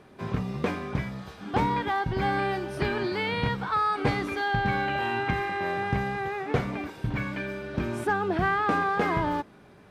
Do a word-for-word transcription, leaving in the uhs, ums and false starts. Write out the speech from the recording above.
But I've learned to live on this earth somehow.